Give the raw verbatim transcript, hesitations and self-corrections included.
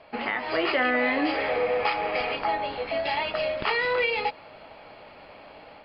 I'm halfway done.